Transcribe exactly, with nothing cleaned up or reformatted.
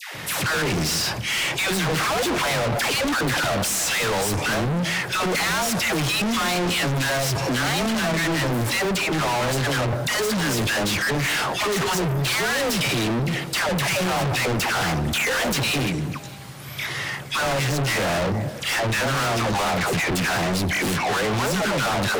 thirties, he was approached by a paper cup salesman who asked if he might invest nine hundred fifty dollars in a business venture which was guaranteed to pay off big time. Guaranteed. Well, his dad had been around the block a few times before. He wasn't about to